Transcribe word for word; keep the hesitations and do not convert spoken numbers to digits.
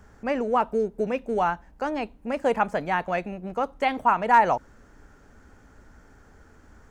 ไม่รู้อ่ะกูกูไม่กลัวก็ไงไม่เคยทำสัญญากันไว้มึงก็แจ้งความไม่ได้หรอก